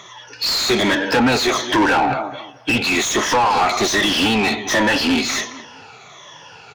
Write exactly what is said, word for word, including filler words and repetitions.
Selmet tamaziɣt tura i d-yessufeɣ ɣer tezrigin tamagit.